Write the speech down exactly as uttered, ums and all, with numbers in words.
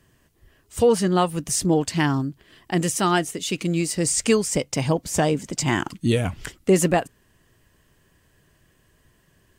falls in love with the small town and decides that she can use her skill set to help save the town. Yeah. There's about